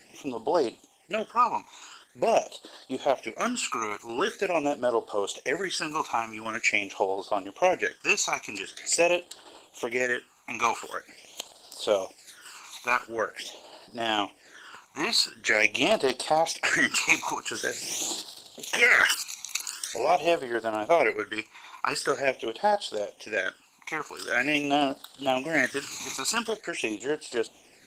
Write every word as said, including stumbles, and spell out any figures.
from the blade, no problem. But you have to unscrew it, lift it on that metal post every single time you want to change holes on your project. This, I can just set it, forget it, and go for it. So that works. Now, this gigantic cast iron table, which is a, a lot heavier than I thought it would be, I still have to attach that to that carefully. I mean, now, now granted, it's a simple procedure. It's just